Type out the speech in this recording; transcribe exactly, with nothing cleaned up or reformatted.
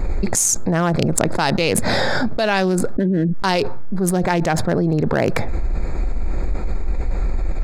weeks. Now I think it's like five days. But I was, mm-hmm. I was like, I desperately need a break.